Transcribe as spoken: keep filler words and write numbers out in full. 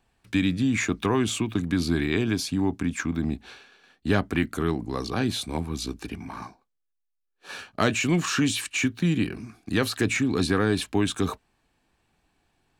Впереди еще трое суток без Ириэля с его причудами. Я прикрыл глаза и снова задремал. Очнувшись в четыре, я вскочил, озираясь в поисках